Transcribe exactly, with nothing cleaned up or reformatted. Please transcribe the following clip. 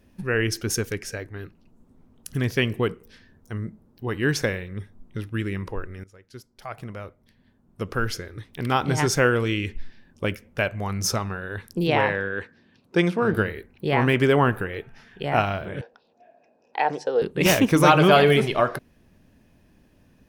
very specific segment. And I think what I'm, what you're saying is really important. Is like just talking about the person and not necessarily yeah. like that one summer yeah. where things were great yeah. or maybe they weren't great. Yeah. Uh, Absolutely. Yeah. Cause not like, evaluating the arc.